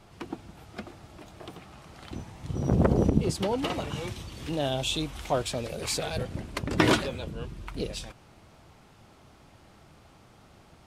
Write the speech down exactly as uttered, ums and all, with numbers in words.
Hey, small mama. No, she parks on the other side. She doesn't have room? Yes.